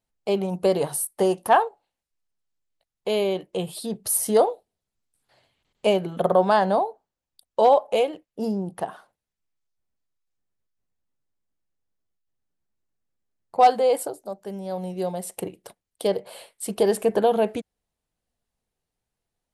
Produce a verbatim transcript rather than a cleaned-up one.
el imperio azteca, el egipcio, el romano o el inca. ¿Cuál de esos no tenía un idioma escrito? ¿Quiere- si quieres que te lo repita.